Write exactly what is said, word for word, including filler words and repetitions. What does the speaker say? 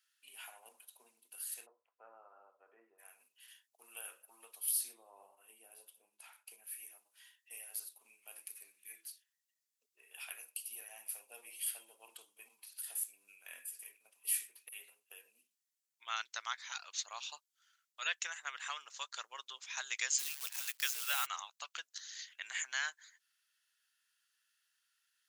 في حيوانات بتكون متدخلة بطريقة غبية يعني. كل كل تفصيلة هي عايزة تكون متحكمة فيها، هي عايزة تكون ملكة البيت. حاجات كتيرة يعني، فده بيخلي برضه البنت تخاف من فكرة إنها تعيش في بيت العيلة، فاهمني؟ ما انت معاك حق بصراحة، ولكن احنا بنحاول نفكر برضو في حل جذري، والحل الجذري ده انا اعتقد ان احنا